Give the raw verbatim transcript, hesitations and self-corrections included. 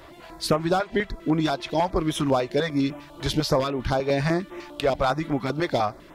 संविधान पीठ उन याचिकाओं पर भी सुनवाई करेगी जिसमें सवाल उठाए गए हैं कि आपराधिक मुकदमे का